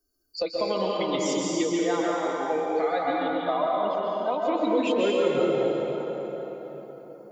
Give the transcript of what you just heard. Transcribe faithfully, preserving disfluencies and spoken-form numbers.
Só que como eu não conhecia, eu falei, ah, vou colocar ali e tal. Ela falou que gostou e foi bom.